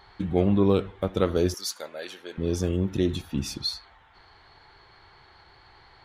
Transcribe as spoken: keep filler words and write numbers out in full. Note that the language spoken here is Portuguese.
e gôndola através dos canais de Veneza entre edifícios.